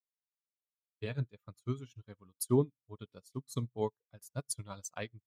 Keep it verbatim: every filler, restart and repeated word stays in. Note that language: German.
Während der Französischen Revolution wurde das Luxemburg als nationales Eigentum